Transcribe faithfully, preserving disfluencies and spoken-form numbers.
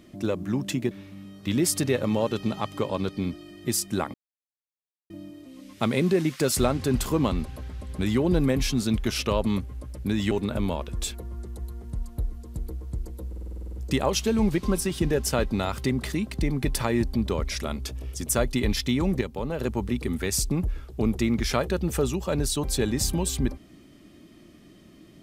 blutige. Die Liste der ermordeten Abgeordneten ist lang. Am Ende liegt das Land in Trümmern. Millionen Menschen sind gestorben, Millionen ermordet. Die Ausstellung widmet sich in der Zeit nach dem Krieg dem geteilten Deutschland. Sie zeigt die Entstehung der Bonner Republik im Westen und den gescheiterten Versuch eines Sozialismus mit